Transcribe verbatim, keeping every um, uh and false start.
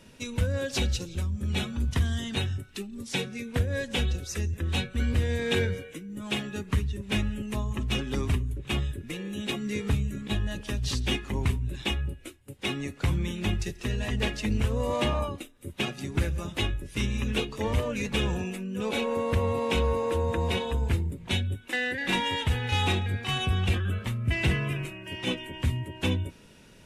The world such a long, long time. Don't say the words that upset me nerve. Been on the bridge when water low. Been in the rain and I catch the cold. And you're coming to tell I that you know. Have you ever feel the cold you don't know?